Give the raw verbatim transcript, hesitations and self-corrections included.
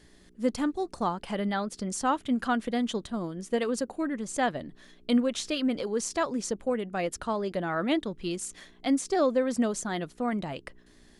The temple clock had announced in soft and confidential tones that it was a quarter to seven, in which statement it was stoutly supported by its colleague on our mantelpiece, and still there was no sign of Thorndyke.